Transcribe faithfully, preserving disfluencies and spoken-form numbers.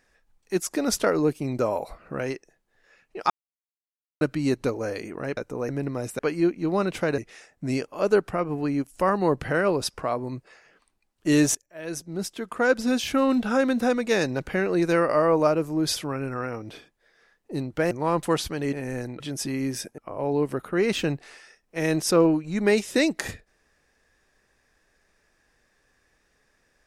it's going to start looking dull, right? You know, to be a delay, right? That delay, minimize that. But you, you want to try to, the other probably far more perilous problem is, as Mister Krebs has shown time and time again, apparently there are a lot of loose running around in bank, law enforcement and agencies all over creation. And so you may think